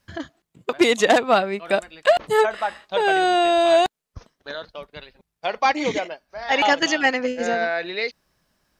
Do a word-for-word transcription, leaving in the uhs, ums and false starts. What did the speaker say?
भेजा है भाभी का। थर्ड पार्टी थर्ड पार्टी मेरा शॉर्ट कर ले। थर्ड पार्टी हो गया मैं। अरे कहा तो जो मैंने भेजा था। लीलेश